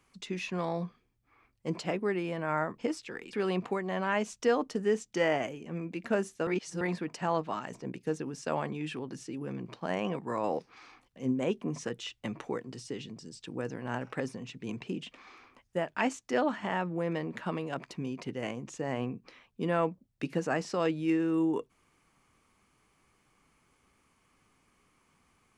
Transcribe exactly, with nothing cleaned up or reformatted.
institutional integrity in our history. It's really important, and I still, to this day, I mean, because the rings were televised and because it was so unusual to see women playing a role in making such important decisions as to whether or not a president should be impeached, that I still have women coming up to me today and saying, you know, because I saw you